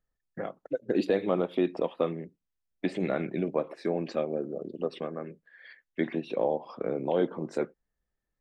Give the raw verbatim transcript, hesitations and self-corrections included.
Ja, ich denke mal, da fehlt es auch dann ein bisschen an Innovation teilweise, also dass man dann wirklich auch äh, neue Konzepte